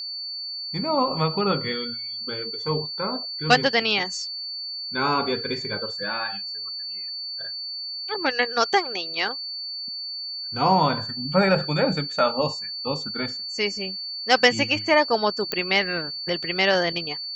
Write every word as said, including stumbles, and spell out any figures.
Y no, me acuerdo que me empezó a gustar, creo ¿Cuánto que, tenías? no, tenía trece catorce años, no sé cuánto tenía. No, bueno, no tan niño. No, en la secundaria, la secundaria se empieza a los doce, doce, trece. Sí, sí. No, pensé que Y este era como tu primer, del primero de niña.